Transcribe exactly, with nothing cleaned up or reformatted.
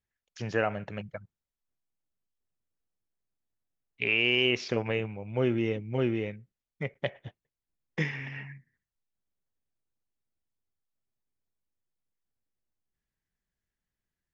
Sinceramente me encanta. Eso mismo, muy bien, muy bien.